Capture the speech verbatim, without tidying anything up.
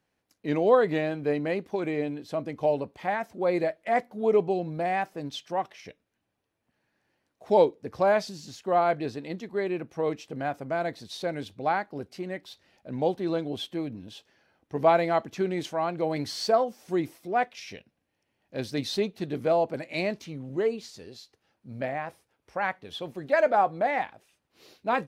In Oregon, they may put in something called a pathway to equitable math instruction. Quote, the class is described as an integrated approach to mathematics that centers Black, Latinx, and multilingual students, providing opportunities for ongoing self-reflection as they seek to develop an anti-racist math practice. So forget about math. Not